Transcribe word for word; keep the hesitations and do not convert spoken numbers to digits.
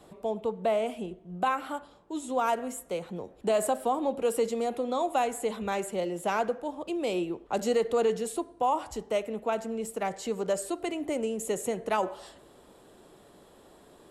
ponto br barra usuário externo. Dessa forma, o procedimento não vai ser mais realizado por e-mail. A diretora de suporte técnico-administrativo da Superintendência Central